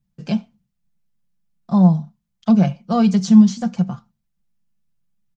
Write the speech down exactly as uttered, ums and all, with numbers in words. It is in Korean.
할게. 어, 오케이. 너 이제 질문 시작해봐.